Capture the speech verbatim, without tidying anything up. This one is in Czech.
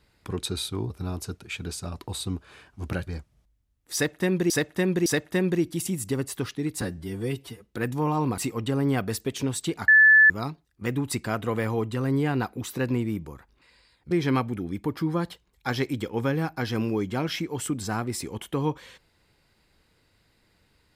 procesu devatenáct set šedesát osm v Bratě. V septembri, septembri, septembri devätnásťstoštyridsaťdeväť predvolal ma si oddelenia bezpečnosti a vedúci kádrového oddelenia na ústredný výbor. Vie, že ma budú vypočúvať a že ide o veľa a že môj ďalší osud závisí od toho,